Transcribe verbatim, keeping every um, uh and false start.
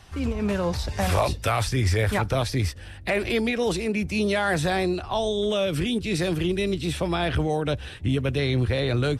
tien inmiddels. En fantastisch, zeg. Ja. Fantastisch. En inmiddels in die tien jaar zijn al uh, vriendjes en vriendinnetjes van mij geworden hier bij D M G. En leuk